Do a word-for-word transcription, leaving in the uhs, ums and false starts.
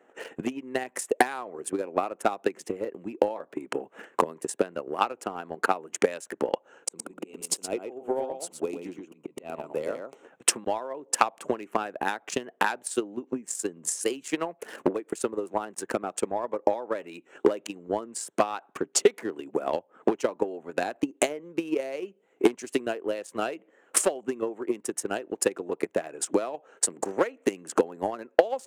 the next hours. We got a lot of topics to hit, and we are, people, going to spend a lot of time on college basketball. Some good games tonight overall, some wagers we can get down on there. Tomorrow, top twenty-five action, absolutely sensational. We'll wait for some of those lines to come out tomorrow, but already liking one spot particularly well, which I'll go over that. The N B A, interesting night last night, folding over into tonight. We'll take a look at that as well. Some great things going on, and also